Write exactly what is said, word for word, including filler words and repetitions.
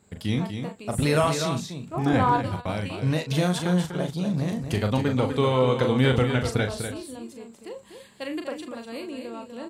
Εκεί. Θα πληρώσει. Ναι, ναι, θα πάρει. Ναι, δυόμισι χρόνια φυλακή, ναι. Και εκατόν πενήντα οκτώ εκατομμύρια πρέπει να επιστρέψει. ரெண்டு பச்சை மிளகாயை நீல வாக்குல